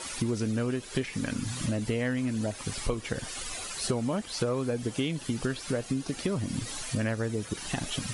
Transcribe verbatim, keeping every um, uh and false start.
He was a noted fisherman and a daring and reckless poacher, so much so that the gamekeepers threatened to kill him whenever they could catch him.